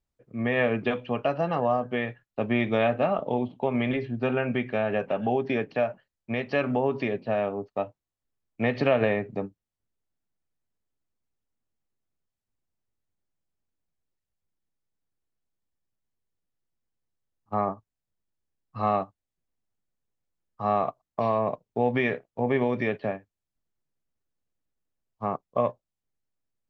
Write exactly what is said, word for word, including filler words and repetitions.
मैं जब छोटा था ना वहाँ पे तभी गया था, और उसको मिनी स्विट्जरलैंड भी कहा जाता है। बहुत ही अच्छा नेचर, बहुत ही अच्छा है उसका। नेचुरल है एकदम। हाँ हाँ हाँ। अ, वो भी वो भी बहुत ही अच्छा है। हाँ।